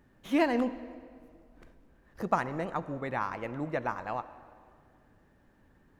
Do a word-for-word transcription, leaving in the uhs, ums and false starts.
เฮียอะไรมึงคือป่านนี้แม่งเอากูไปด่ายันลูกยันหลานแล้วอะ